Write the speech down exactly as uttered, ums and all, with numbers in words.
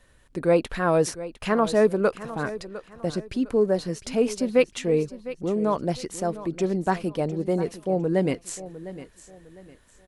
The great powers cannot overlook the fact that a people that has tasted victory will not let itself be driven back again within its former limits.